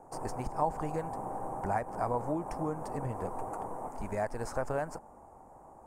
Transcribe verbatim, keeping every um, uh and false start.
Es ist nicht aufregend, bleibt aber wohltuend im Hintergrund. Die Werte des Referenz